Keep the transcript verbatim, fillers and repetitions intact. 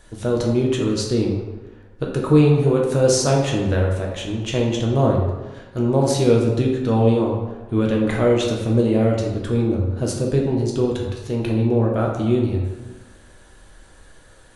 and felt a mutual esteem, but the Queen, who at first sanctioned their affection, changed her mind, and Monsieur the Duc d'Orléans, who had encouraged the familiarity between them, has forbidden his daughter to think any more about the union.